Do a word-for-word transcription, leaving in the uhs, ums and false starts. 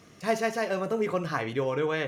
ใช่ใช่ใช่เออมันต้องมีคนถ่ายวิดีโอด้วยเว้ย